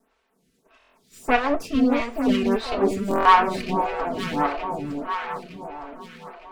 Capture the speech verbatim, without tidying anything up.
Seventeen minutes later, she was alive.